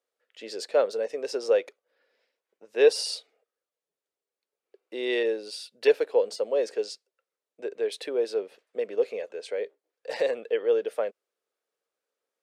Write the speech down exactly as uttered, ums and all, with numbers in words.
Jesus comes. And I think this is like, this is difficult in some ways, because th- there's two ways of maybe looking at this, right? And it really defines